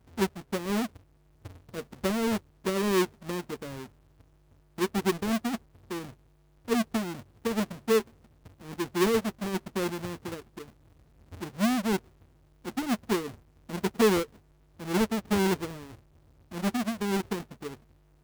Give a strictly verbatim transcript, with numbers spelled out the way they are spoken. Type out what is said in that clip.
is the science of biospheric microphone, which was invented in eighteen seventy-six and is the oldest microphone in our collection. It uses a thin skin and a port and a little tail of wire, and it isn't very sensitive.